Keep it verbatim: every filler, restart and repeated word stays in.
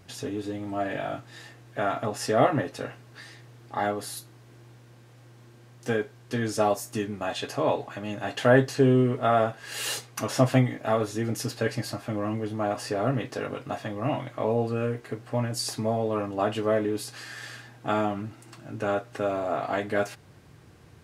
So using my uh, uh, L C R meter, I was the the results didn't match at all. I mean, I tried to uh, or something. I was even suspecting something wrong with my L C R meter, but nothing wrong. All the components, smaller and larger values um, that uh, I got